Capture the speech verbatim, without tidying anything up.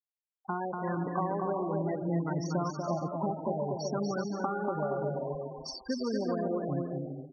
I am already imagining myself at a cafe somewhere far away, scribbling away and